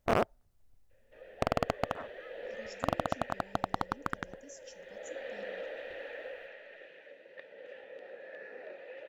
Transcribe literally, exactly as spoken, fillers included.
рождение чемпиона новинка две тысячи двадцать первый